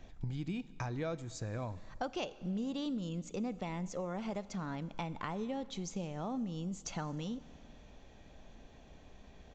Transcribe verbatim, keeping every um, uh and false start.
미리 알려주세요. Okay, 미리 means in advance or ahead of time, and 알려주세요 means tell me.